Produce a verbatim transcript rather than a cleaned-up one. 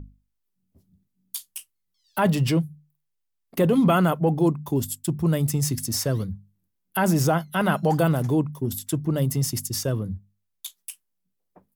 Ajụjụ: Kedu mba a na-akpọ Gold Coast tupu nineteen sixty-seven? Azịza: a na-akpọ Ghana Gold Coast tupu nineteen sixty-seven.